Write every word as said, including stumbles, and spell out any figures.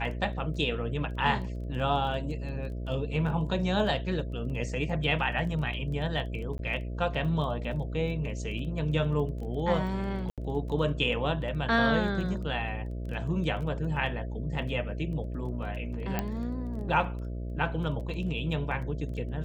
bài tác phẩm chèo rồi, nhưng mà à rồi ừ em không có nhớ là cái lực lượng nghệ sĩ tham gia bài đó, nhưng mà em nhớ là kiểu cả có cả mời cả một cái nghệ sĩ nhân dân luôn của à. của của bên chèo á, để mà à. tới thứ nhất là là hướng dẫn, và thứ hai là cũng tham gia vào tiết mục luôn, và em nghĩ là à. đó đó cũng là một cái ý nghĩa nhân văn của chương trình đó.